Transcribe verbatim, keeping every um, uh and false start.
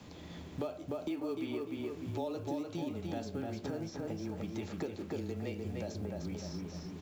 But, but it will be, be volatility in investment returns, and it will be difficult to eliminate investment risk.